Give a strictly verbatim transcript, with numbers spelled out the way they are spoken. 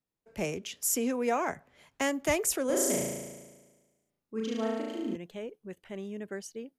page, see who we are. And thanks for listening. Would you like to communicate with Penny University?